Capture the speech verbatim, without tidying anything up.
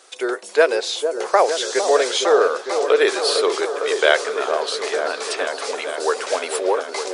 Mister Dennis Kraus. Good morning, sir. But it is so good to be back in the house again on ten twenty-four twenty-four.